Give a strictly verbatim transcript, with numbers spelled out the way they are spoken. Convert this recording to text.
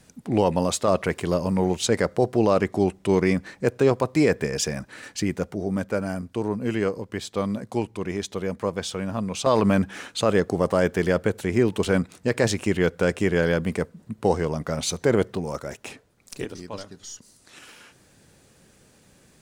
luomalla Star Trekilla on ollut sekä populaarikulttuuriin että jopa tieteeseen. Siitä puhumme tänään Turun yliopiston kulttuurihistorian professorin Hannu Salmen, sarjakuvataiteilija Petri Hiltusen ja käsikirjoittaja ja kirjailija Mika Pohjolan kanssa. Tervetuloa kaikki. Kiitos, kiitos paljon. Kiitos.